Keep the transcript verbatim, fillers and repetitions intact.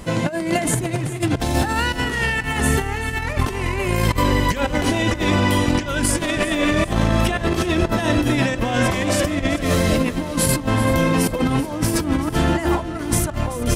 öyle sevdim, öyle sevdim. Görmedim gözleri, kendimden bile vazgeçtim. Benim olsun, sonum olsun, ne olursa olsun.